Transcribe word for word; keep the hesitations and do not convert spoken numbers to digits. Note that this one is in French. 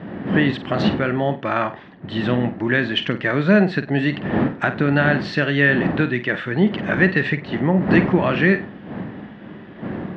prise principalement par, disons, Boulez et Stockhausen, cette musique atonale, sérielle et dodécaphonique avait effectivement découragé